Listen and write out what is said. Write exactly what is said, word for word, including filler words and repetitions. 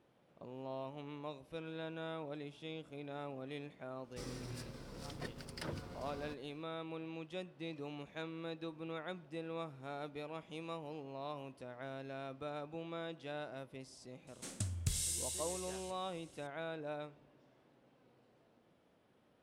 اللهم اغفر لنا ولشيخنا وللحاضرين. قال الإمام المجدد محمد بن عبد الوهاب رحمه الله تعالى: باب ما جاء في السحر. وقول الله تعالى: